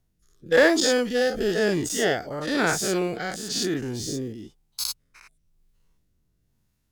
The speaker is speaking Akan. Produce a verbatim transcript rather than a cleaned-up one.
Dɛnkyɛm pɛpɛyɛ nti a ɔde n'ase no akyekyere nsu no bi.